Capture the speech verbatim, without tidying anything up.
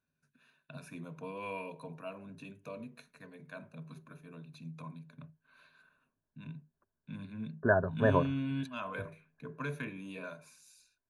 Así me puedo comprar un gin tonic que me encanta, pues prefiero el gin tonic, ¿no? Mm, ujú. Claro, mejor. Mm, a ver, ¿qué preferirías?